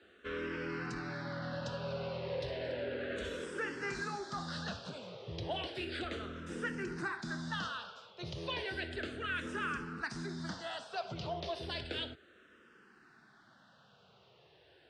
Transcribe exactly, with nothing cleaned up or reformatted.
Said they load up the beat, all because said they pack the nine. They fire at your prime time like super gas every homeless like out.